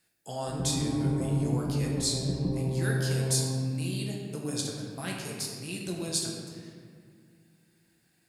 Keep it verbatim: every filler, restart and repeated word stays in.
on to your kids. And your kids need the wisdom, and my kids need the wisdom